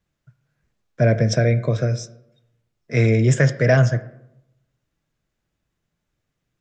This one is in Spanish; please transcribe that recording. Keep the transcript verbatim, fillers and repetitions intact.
para pensar en cosas eh, y esta esperanza